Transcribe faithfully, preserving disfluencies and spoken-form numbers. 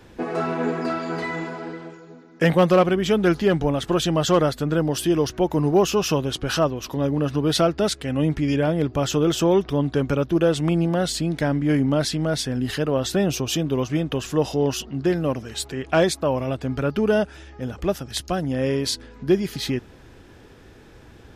En cuanto a la previsión del tiempo, en las próximas horas tendremos cielos poco nubosos o despejados, con algunas nubes altas que no impedirán el paso del sol, con temperaturas mínimas sin cambio y máximas en ligero ascenso, siendo los vientos flojos del nordeste. A esta hora la temperatura en la Plaza de España es de diecisiete.